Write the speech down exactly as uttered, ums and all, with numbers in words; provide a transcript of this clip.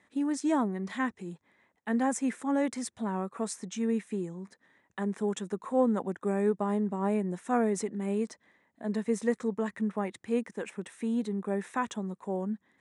He was young and happy, and as he followed his plough across the dewy field, and thought of the corn that would grow by and by in the furrows it made, and of his little black and white pig that would feed and grow fat on the corn,